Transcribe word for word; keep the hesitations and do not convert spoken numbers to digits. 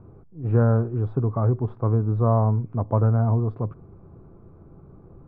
že, že se dokáže postavit za napadeného, za slabší.